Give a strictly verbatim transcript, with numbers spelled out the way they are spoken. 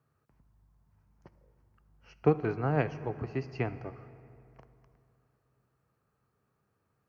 Что ты знаешь об ассистентах?